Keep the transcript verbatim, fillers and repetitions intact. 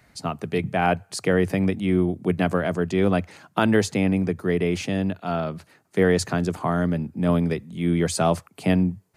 It's not the big, bad, scary thing that you would never, ever do. Like understanding the gradation of various kinds of harm and knowing that you yourself can